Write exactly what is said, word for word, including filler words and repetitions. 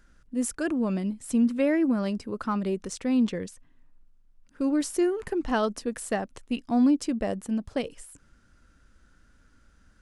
This good woman seemed very willing to accommodate the strangers, who were soon compelled to accept the only two beds in the place.